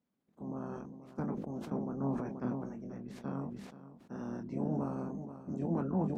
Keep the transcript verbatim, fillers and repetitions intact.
Kuma está na função uma nova etapa na Guiné-Bissau, de uma, de uma luta